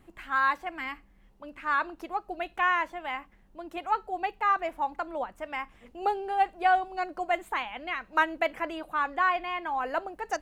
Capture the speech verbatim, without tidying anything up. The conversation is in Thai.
ท้าใช่ไหมมึงท้ามึงคิดว่ากูไม่กล้าใช่ไหมมึงคิดว่ากูไม่กล้าไปฟ้องตำรวจใช่ไหมมึงเงินยืมเงินกูเป็นแสนเนี่ยมันเป็นคดีความได้แน่นอนแล้วมึงก็จะ